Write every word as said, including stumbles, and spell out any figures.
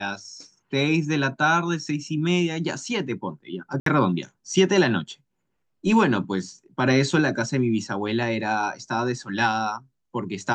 las seis de la tarde, seis y media, ya siete ponte, ya, hay que redondear, siete de la noche. Y bueno, pues para eso la casa de mi bisabuela era, estaba desolada porque estaba